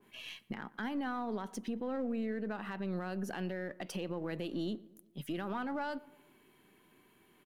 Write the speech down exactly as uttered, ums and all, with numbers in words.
Now, I know lots of people are weird about having rugs under a table where they eat. If you don't want a rug,